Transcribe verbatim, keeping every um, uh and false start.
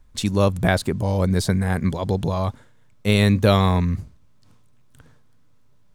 She loved basketball and this and that and blah, blah, blah. And um,